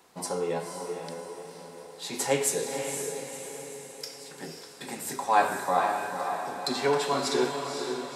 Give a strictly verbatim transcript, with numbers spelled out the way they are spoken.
Talia. She takes it. She begins to quietly cry. Did you hear what she wanted to do?